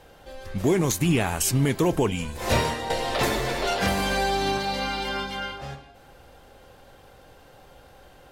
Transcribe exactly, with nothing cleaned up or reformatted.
Buenos días, Metrópoli.